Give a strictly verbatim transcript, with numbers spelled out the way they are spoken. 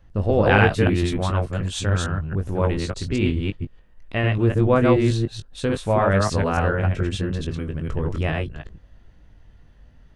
The whole attitude is one of concern with what is to be, and with what is, so far as the latter enters into the movement toward the end.